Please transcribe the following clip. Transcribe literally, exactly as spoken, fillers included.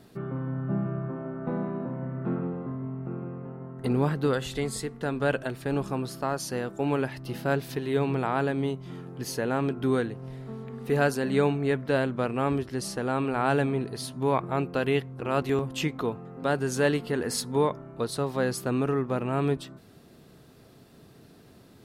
إن واحد وعشرين سبتمبر ألفين وخمسة عشر سيقوم الاحتفال في اليوم العالمي للسلام الدولي. في هذا اليوم يبدأ البرنامج للسلام العالمي الأسبوع عن طريق راديو تشيكو. بعد ذلك الأسبوع وسوف يستمر البرنامج